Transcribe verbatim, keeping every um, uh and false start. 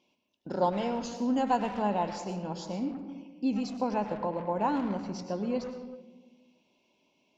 Romeo Osuna va declarar-se innocent i disposat a col·laborar amb la fiscalia.